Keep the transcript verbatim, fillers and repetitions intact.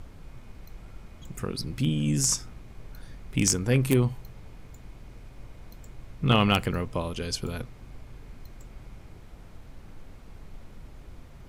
Some frozen peas. Peas and thank you. No, I'm not going to apologize for that.